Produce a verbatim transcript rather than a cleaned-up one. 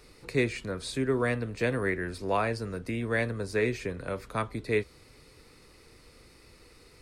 The application of pseudorandom generators lies in the de-randomization of computation.